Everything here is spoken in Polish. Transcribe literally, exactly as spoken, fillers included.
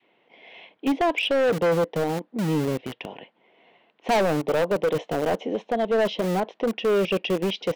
I zawsze były to miłe wieczory. Całą drogę do restauracji zastanawiała się nad tym, czy rzeczywiście